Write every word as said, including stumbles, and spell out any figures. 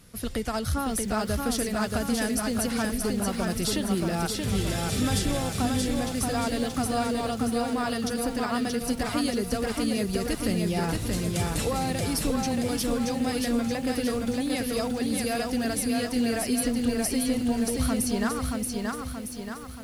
في القطاع الخاص بعد فشل انعقاد امس انسحاب منظمة الشغيلة. مشروع قانون المجلس الأعلى للقضاء يعرض اليوم على الجلسة العامة الافتتاحية للدورة النيابية الثانية. ورئيس الجمهورية وجه اليوم إلى المملكة الأردنية في أول زيارة رسمية لرئيس تونسي منذ خمسين عاما.